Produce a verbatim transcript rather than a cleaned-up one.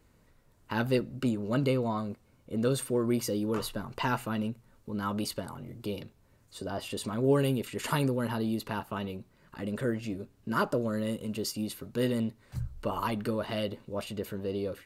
Have it be one day long, and those four weeks that you would have spent on pathfinding will now be spent on your game. So that's just my warning. If you're trying to learn how to use pathfinding, I'd encourage you not to learn it and just use Forbidden, but I'd go ahead, watch a different video if